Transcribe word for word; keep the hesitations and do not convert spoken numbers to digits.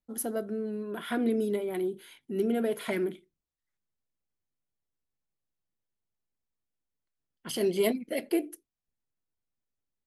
بسبب م- حمل مينا يعني، ان مينا بقت حامل. عشان جيان يتأكد.